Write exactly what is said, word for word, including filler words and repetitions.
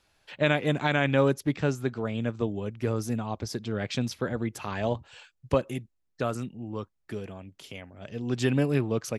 And I and, and I know it's because the grain of the wood goes in opposite directions for every tile, but it doesn't look good on camera. It legitimately looks like